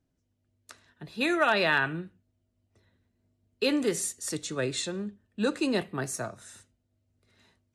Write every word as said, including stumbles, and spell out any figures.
And here I am in this situation, looking at myself.